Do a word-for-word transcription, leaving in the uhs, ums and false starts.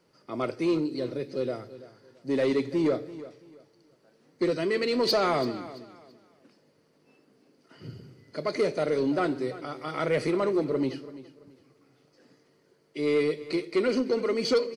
a Martín y al resto de la, de la directiva. Pero también venimos a, capaz que hasta redundante, a, a reafirmar un compromiso. Eh, que, que no es un compromiso